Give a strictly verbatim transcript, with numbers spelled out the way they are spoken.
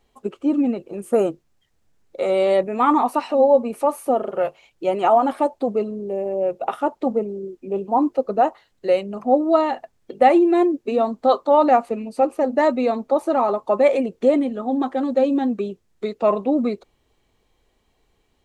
بكتير من الإنسان. آه، بمعنى أصح هو بيفسر يعني، أو أنا خدته بال أخدته بال... بالمنطق ده، لأن هو دايما بينط... طالع في المسلسل ده بينتصر على قبائل الجان اللي هم كانوا دايما بي... بيطاردوه،